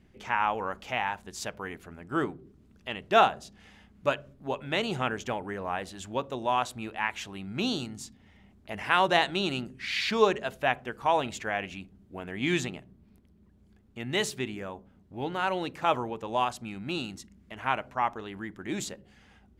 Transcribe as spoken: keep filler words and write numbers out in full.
a cow or a calf that's separated from the group, and it does. But what many hunters don't realize is what the lost mute actually means and how that meaning should affect their calling strategy when they're using it. In this video, we'll not only cover what the lost mute means and how to properly reproduce it,